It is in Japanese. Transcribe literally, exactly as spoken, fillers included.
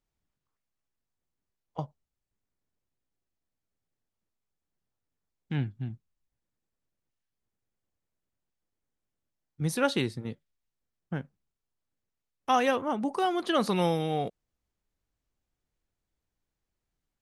あ、うんうん。珍しいですね。はい。あ、いや、まあ僕はもちろんその、